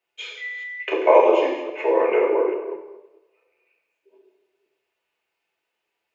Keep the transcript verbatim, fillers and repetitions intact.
topology for our network.